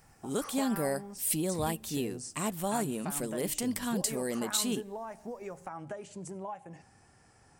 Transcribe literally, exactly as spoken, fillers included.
Look younger, feel like you. Add volume for lift and contour in the cheek. What are your foundations in life? And